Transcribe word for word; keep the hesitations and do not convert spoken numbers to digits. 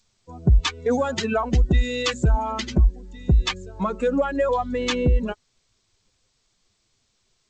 iwanzi langutisa, makelwane wa mina.